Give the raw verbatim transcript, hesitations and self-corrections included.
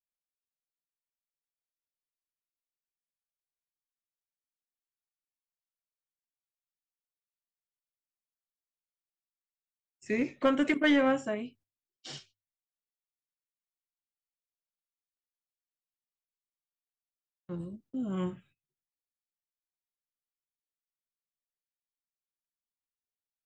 ¿Sí? ¿Cuánto tiempo llevas ahí? Ah,